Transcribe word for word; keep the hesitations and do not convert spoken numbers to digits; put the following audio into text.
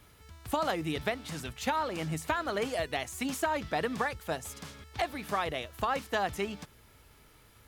Follow the adventures of Charlie and his family at their seaside bed and breakfast. Every Friday at five thirty